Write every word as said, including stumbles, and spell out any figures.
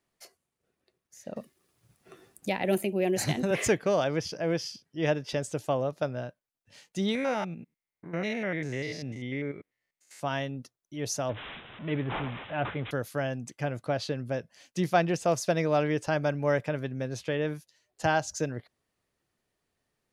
So yeah, I don't think we understand. That's so cool. I wish I wish you had a chance to follow up on that. Do you um running an organization, do you find yourself, maybe this is asking for a friend kind of question, but do you find yourself spending a lot of your time on more kind of administrative tasks and